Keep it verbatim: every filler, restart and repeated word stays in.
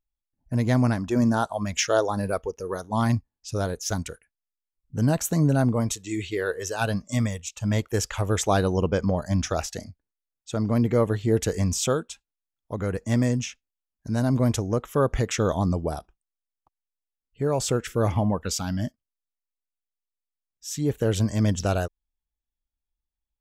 And again, when I'm doing that, I'll make sure I line it up with the red line so that it's centered. The next thing that I'm going to do here is add an image to make this cover slide a little bit more interesting. So I'm going to go over here to Insert, I'll go to Image, and then I'm going to look for a picture on the web. Here I'll search for a homework assignment, see if there's an image that I like.